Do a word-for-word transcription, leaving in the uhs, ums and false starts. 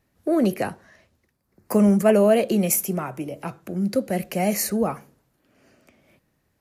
unica, con un valore inestimabile, appunto perché è sua.